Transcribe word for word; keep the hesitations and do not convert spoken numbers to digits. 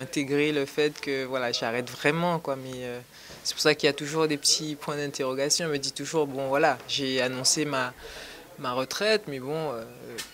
Intégrer le fait que voilà, j'arrête vraiment, quoi, mais euh, c'est pour ça qu'il y a toujours des petits points d'interrogation. Je me dis toujours, bon voilà, j'ai annoncé ma, ma retraite, mais bon, euh,